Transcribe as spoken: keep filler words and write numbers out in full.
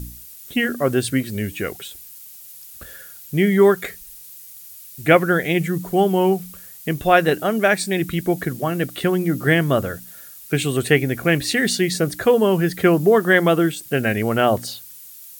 Here are this week's news jokes. New York Governor Andrew Cuomo implied that unvaccinated people could wind up killing your grandmother. Officials are taking the claim seriously since Cuomo has killed more grandmothers than anyone else.